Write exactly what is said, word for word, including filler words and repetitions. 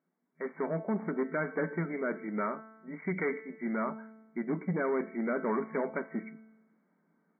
Elle se rencontre sur des plages d'Haterima-jima, d'Ishikaiki-jima et d'Okinawa-jima dans l'océan Pacifique.